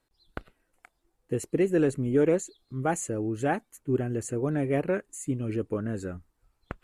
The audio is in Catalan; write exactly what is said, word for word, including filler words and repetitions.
Després de les millores, va ser usat durant la Segona Guerra Sinojaponesa.